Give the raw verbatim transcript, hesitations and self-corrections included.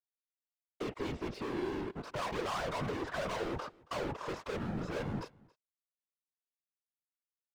it's easy to start relying on these kind of old, old systems and